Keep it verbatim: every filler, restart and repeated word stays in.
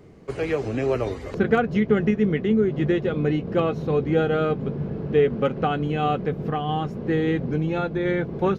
पता क्या होने वाला होता। सरकार जी ट्वेंटी की मीटिंग हुई जिदे च अमरीका, सऊदी अरब ते बरतानिया ते फ्रांस ते दुनिया दे फर्स्ट